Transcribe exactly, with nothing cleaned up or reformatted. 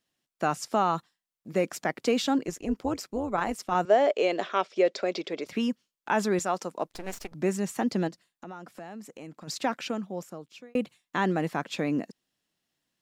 Thus far, the expectation is imports will rise further in half-year twenty twenty-three as a result of optimistic business sentiment among firms in construction, wholesale trade, and manufacturing.